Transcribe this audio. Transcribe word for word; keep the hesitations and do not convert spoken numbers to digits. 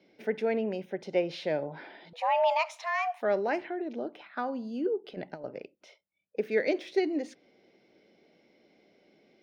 for joining me for today's show. Join me next time for a lighthearted look how you can elevate. If you're interested in this